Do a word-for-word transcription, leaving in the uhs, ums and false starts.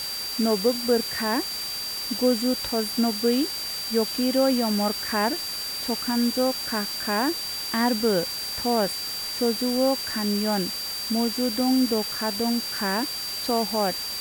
नबुक बोरखा गजु थजनबै यकिर यमरखार सखान्ज खाखा आरबो थस सजुओ खान्यन मजुदं दखादं खा सहद